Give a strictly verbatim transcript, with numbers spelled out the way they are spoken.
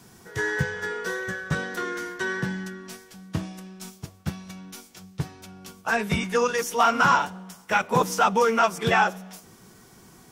А видел ли слона, каков собой на взгляд?